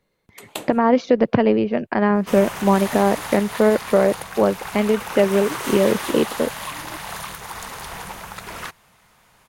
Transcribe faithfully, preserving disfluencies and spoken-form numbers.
The marriage to the television announcer Monica Jennifer Berth was ended several years later.